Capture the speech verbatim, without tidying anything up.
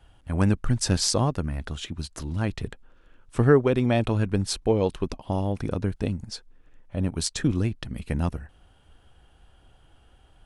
And when the princess saw the mantle she was delighted, for her wedding mantle had been spoilt with all the other things, and it was too late to make another.